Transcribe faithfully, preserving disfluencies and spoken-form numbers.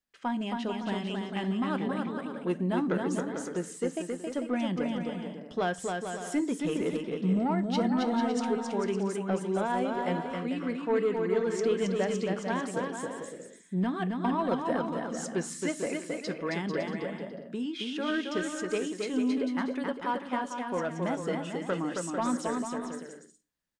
Financial planning and modeling with numbers specific to branding, plus syndicated, more generalized recordings of live and pre-recorded real estate investing classes. Not all of them specific to branding. Be sure to stay tuned after the podcast for a message from our sponsors.